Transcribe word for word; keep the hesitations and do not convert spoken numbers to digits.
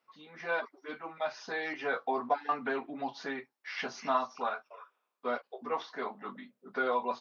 tím, že uvědomme si, že Orbán byl u moci šestnáct let. To je obrovské období. To je vlastně